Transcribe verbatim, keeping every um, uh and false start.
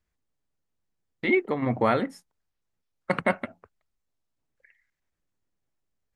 Sí, ¿como cuáles?